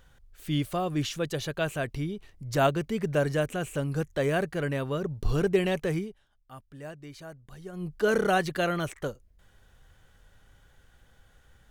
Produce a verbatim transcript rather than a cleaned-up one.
FIFA विश्वचषकासाठी जागतिक दर्जाचा संघ तयार करण्यावर भर देण्यातही आपल्या देशात भयंकर राजकारण असतं.